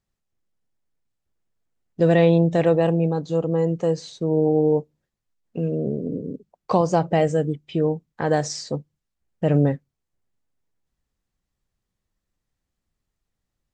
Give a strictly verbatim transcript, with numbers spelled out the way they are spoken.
Dovrei interrogarmi maggiormente su mm, cosa pesa di più adesso per me.